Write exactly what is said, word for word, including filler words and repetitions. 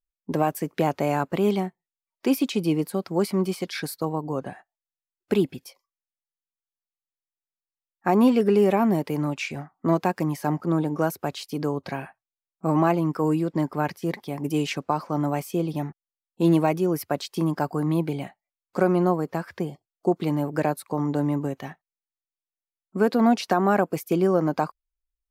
двадцать пятое апреля тысяча девятьсот восемьдесят шестого года. Припять. Они легли рано этой ночью, но так и не сомкнули глаз почти до утра. В маленькой уютной квартирке, где еще пахло новосельем и не водилось почти никакой мебели, кроме новой тахты, купленной в городском доме быта. В эту ночь Тамара постелила на тахту